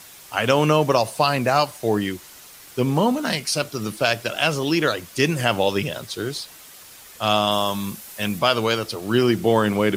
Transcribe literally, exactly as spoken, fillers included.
I don't know, but I'll find out for you. The moment I accepted the fact that as a leader, I didn't have all the answers. Um, and by the way, that's a really boring way to